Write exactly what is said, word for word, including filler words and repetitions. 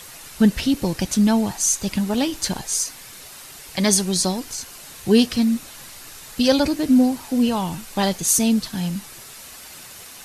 When people get to know us, they can relate to us. And as a result, we can be a little bit more who we are, while at the same time